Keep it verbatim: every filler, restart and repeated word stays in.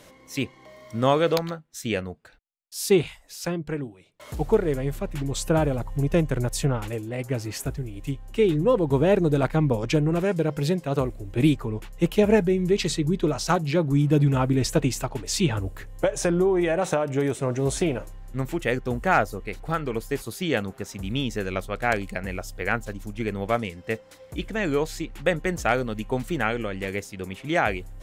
Sì, Norodom Sihanouk. Sì, sempre lui. Occorreva infatti dimostrare alla comunità internazionale, legacy Stati Uniti, che il nuovo governo della Cambogia non avrebbe rappresentato alcun pericolo e che avrebbe invece seguito la saggia guida di un abile statista come Sihanouk. Beh, se lui era saggio, io sono John Cena. Non fu certo un caso che, quando lo stesso Sihanouk si dimise dalla sua carica nella speranza di fuggire nuovamente, i Khmer Rossi ben pensarono di confinarlo agli arresti domiciliari,